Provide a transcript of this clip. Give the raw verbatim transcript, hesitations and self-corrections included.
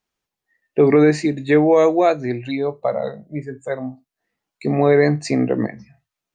Logró decir: «Llevo agua del río para mis enfermos, que mueren sin remedio».